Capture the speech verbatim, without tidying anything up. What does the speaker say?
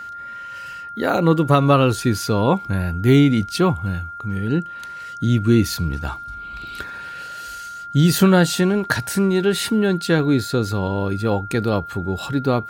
야, 너도 반말할 수 있어. 네, 내일 있죠? 네, 금요일 이 부에 있습니다. 이순아 씨는 같은 일을 십 년째 하고 있어서 이제 어깨도 아프고 허리도 아프고